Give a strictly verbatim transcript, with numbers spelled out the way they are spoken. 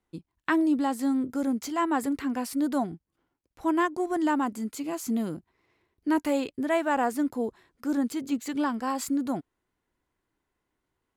आंनिब्ला जों गोरोन्थि लामाजों थांगासिनो दं। फ'नआ गुबुन लामा दिन्थिगासिनो, नाथाय ड्राइवारआ जोंखौ गोरोन्थि दिगजों लांगासिनो दं।